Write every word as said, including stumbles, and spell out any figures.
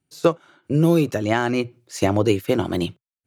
Noi italiani siamo dei fenomeni.